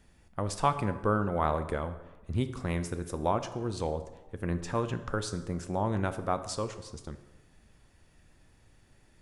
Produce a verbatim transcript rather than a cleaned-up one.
I was talking to Byrne a while ago, and he claims that it's a logical result if an intelligent person thinks long enough about the social system.